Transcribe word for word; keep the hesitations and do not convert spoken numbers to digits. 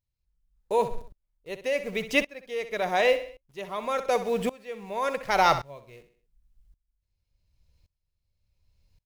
ओह, एतेक विचित्र केक रहै जे हमर तऽ बुझू जे मोन खराब भऽ गेल।